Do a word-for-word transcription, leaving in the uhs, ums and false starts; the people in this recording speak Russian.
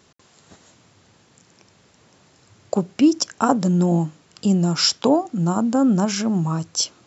купить одно и на что надо нажимать